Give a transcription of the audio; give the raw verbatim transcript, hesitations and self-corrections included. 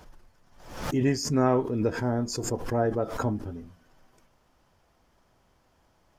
It is now in the hands of a private company.